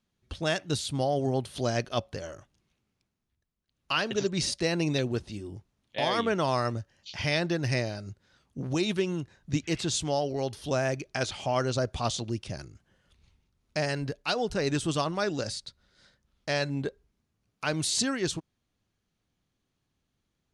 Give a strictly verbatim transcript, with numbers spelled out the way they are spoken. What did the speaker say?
plant the Small World flag up there, I'm going to be standing there with you, there arm you in arm, hand in hand, waving the It's a Small World flag as hard as I possibly can. And I will tell you, this was on my list, and I'm serious.